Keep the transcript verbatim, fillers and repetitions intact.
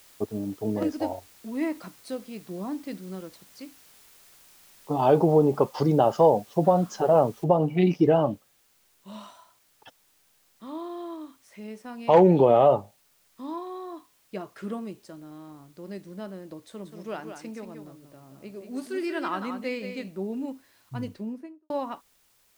거든 아니 근데 동네에서. 왜 갑자기 너한테 누나를 쳤지? 그 알고 보니까 불이 나서 소방차랑 소방 헬기랑 아, 다 세상에. 온 거야. 아, 야, 그러면 있잖아. 너네 누나는 너처럼 물을 안 챙겨갔나 보다. 이게 웃을 일은 아닌데 이게 너무 아니 음. 동생도